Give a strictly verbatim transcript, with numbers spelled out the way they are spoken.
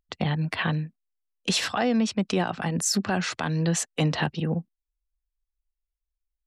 werden kann. Ich freue mich mit dir auf ein super spannendes Interview.